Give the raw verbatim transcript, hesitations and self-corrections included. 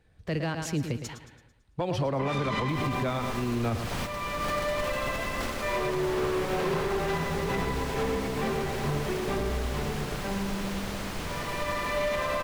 Terga sin fecha. Vamos ahora a hablar de la política nacional.